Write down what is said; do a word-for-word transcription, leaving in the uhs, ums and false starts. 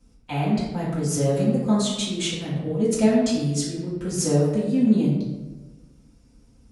And by preserving the Constitution and all its guarantees, we would preserve the Union.